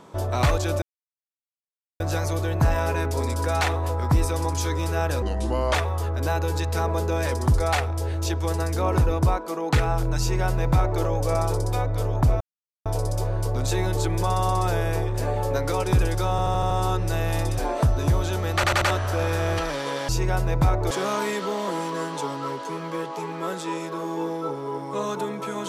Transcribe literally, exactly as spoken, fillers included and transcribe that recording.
아 어쨌든 장소들 나야 해보니까 여기서 멈추긴 하려나 나도 짓 한 번 더 해볼까 싶어 난 걸으러 밖으로 가 난 시간 내 밖으로 가 넌 지금쯤 뭐해 난 거리를 건네 너 요즘에 넌 어때 시간 내 밖으로 저기 보이는 저 높은 빌딩 먼지도 어두운 표정